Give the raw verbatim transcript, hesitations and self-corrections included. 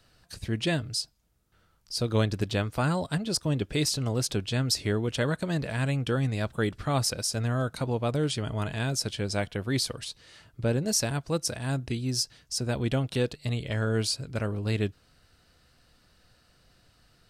through gems. So going to the gem file, I'm just going to paste in a list of gems here, which I recommend adding during the upgrade process, and there are a couple of others you might want to add, such as active resource. But in this app, let's add these so that we don't get any errors that are related.